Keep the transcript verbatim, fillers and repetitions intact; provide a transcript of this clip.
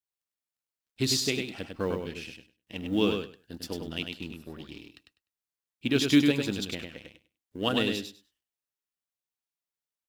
His state had prohibition, and would until nineteen forty-eight. He does two things in his campaign. One is